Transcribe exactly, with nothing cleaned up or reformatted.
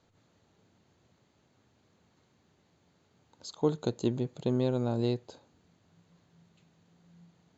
сколько тебе примерно лет